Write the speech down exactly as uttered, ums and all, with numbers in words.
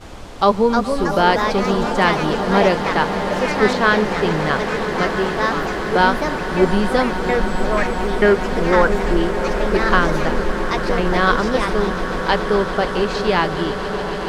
ꯑꯍꯨꯝ ꯁꯨꯕ ꯆꯍꯤꯆꯥꯒꯤ ꯃꯔꯛꯇ ꯁꯨꯁꯥꯟ ꯁꯤꯡꯅ ꯃꯇꯦꯡ ꯄꯥꯡꯕ ꯕꯨꯙꯤꯖꯝ ꯁꯤꯜꯛ ꯔꯣꯗꯀꯤ ꯈꯨꯠꯊꯥꯡꯗ ꯆꯥꯏꯅꯥ ꯑꯃꯁꯨꯡ ꯑꯇꯣꯞꯄ ꯑꯦꯁꯤꯌꯥꯒꯤ